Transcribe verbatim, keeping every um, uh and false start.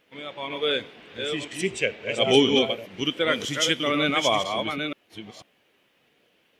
Dámy a pánové, musíš křičet. Budu, budu teda křičet, ale ne na vás.